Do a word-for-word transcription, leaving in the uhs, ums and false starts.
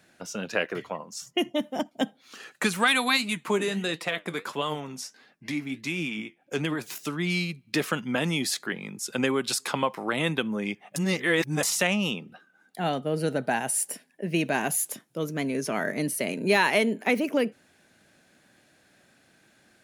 That's an Attack of the Clones. Because right away you'd put in the Attack of the Clones D V D, and there were three different menu screens, and they would just come up randomly, and they're insane. Oh, those are the best. The best. Those menus are insane. Yeah, and I think like